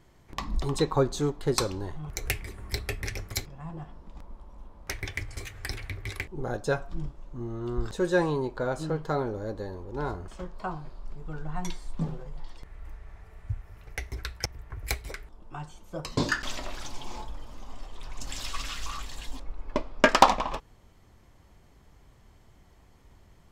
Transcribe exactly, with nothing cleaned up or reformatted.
이제 걸쭉해졌네. 응. 하나. 맞아? 응. 음, 초장이니까 응. 설탕을 넣어야 되는구나. 설탕 이걸로 한 스푼 넣어야지. 맛있어.